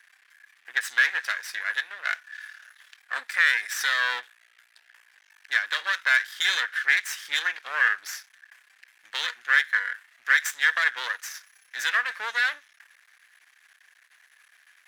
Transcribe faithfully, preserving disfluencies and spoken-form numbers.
It gets magnetized here. I didn't know that. Okay, so yeah, don't want that. Healer creates healing orbs. Bullet breaker breaks nearby bullets. Is it on a cooldown?